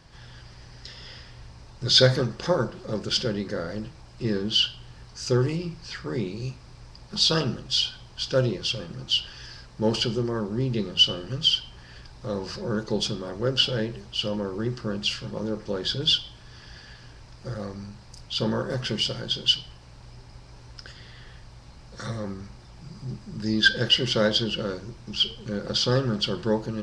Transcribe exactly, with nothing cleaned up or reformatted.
The second part of the study guide is thirty-three assignments, study assignments. Most of them are reading assignments of articles on my website. Some are reprints from other places. Um, some are exercises. Um, these exercises, uh, assignments are broken